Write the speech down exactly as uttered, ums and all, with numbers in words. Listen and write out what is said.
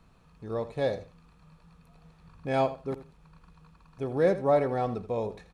you're okay. Now, the, the red right around the boat